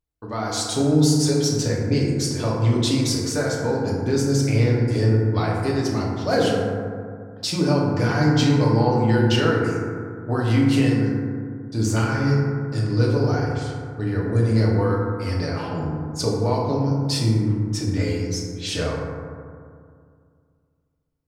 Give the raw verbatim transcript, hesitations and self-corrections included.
Provides tools, tips, and techniques to help you achieve success both in business and in life. It is my pleasure to help guide you along your journey where you can design and live a life where you're winning at work and at home. So welcome to today's show.